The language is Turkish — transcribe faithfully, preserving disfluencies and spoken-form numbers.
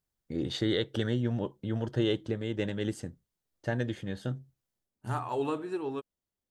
e, şeyi eklemeyi, yumu- yumurtayı eklemeyi denemelisin. Sen ne düşünüyorsun? Ha olabilir olabilir.